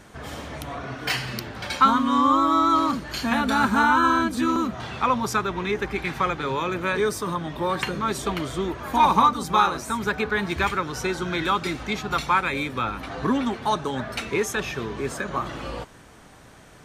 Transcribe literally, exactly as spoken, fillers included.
Alô, é da rádio. Alô, moçada bonita, aqui quem fala é Bel Oliver. Eu sou Ramon Costa. Nós somos o Forró dos Balas. Estamos aqui para indicar para vocês o melhor dentista da Paraíba, Bruno Odonto. Esse é show. Esse é bala.